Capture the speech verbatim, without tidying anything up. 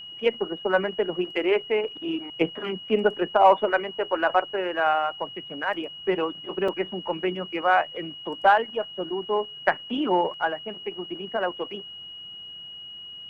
cierto que solamente los intereses y están siendo expresados solamente por la parte de la concesionaria, pero yo creo que es un convenio que va en total y absoluto castigo a la gente que utiliza la autopista.